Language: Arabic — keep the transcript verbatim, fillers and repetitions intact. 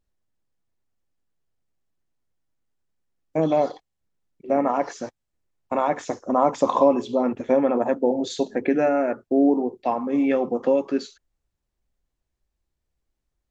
لا لا لا، انا عكسك. انا عكسك انا عكسك خالص بقى، انت فاهم، انا بحب اقوم الصبح كده الفول والطعميه وبطاطس.